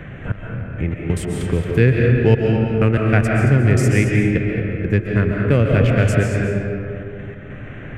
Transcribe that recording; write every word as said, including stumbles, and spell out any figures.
این خصوص گفته با بحران قطعی و مصری که تمدید آتش بس